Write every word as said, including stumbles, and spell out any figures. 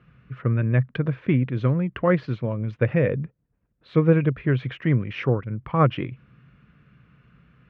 from the neck to the feet is only twice as long as the head, so that it appears extremely short and podgy.